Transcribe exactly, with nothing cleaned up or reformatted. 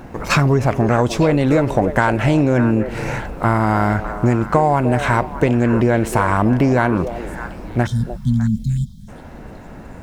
ทางบริษัทของเราช่วยในเรื่องของการให้เงินเงินก้อนนะครับเป็นเงินเดือนสามเดือนนะครับ